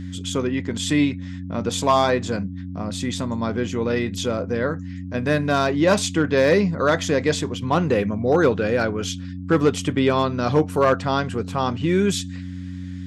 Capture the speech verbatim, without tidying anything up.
so that you can see uh, the slides and uh, see some of my visual aids uh, there. And then uh, yesterday, or actually I guess it was Monday, Memorial Day, I was privileged to be on uh, Hope for Our Times with Tom Hughes.